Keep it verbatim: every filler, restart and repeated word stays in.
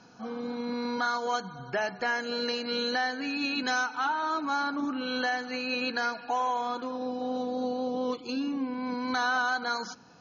مودة للذين آمنوا الذين قالوا إنا نصارى